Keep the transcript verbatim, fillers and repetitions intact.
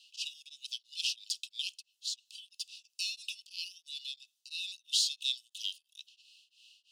authority with a mission to connect, support, aid, and empower women in or seeking recovery.